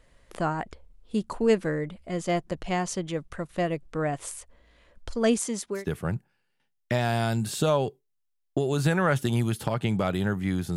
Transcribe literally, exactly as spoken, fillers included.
thought, he quivered as at the passage of prophetic breaths. Places where... It's different. And so what was interesting, he was talking about interviews and